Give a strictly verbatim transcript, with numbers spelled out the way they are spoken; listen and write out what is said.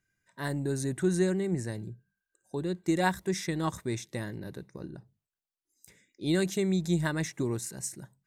اندازه تو زر نمیزنیم. خدا درخت و شناخت بهش دهن نداد والا. اینا که میگی همش درست اصلا.